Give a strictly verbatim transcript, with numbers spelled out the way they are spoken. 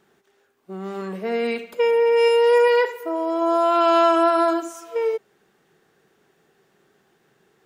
Hun heiti